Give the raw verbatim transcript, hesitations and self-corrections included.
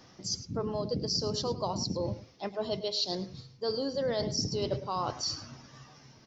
promoted the social gospel and prohibition, the Lutherans stood apart.